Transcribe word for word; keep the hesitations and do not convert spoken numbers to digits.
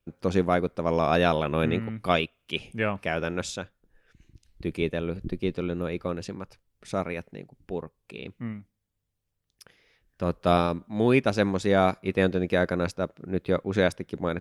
tosi vaikuttavalla ajalla noin mm. niin kuin kaikki Joo. käytännössä tykitellyt, tykitellyt nuo ikonisimmat sarjat niin kuin purkkiin. Mm. Tota, muita semmoisia, itse on tietenkin aikanaan sitä nyt jo useastikin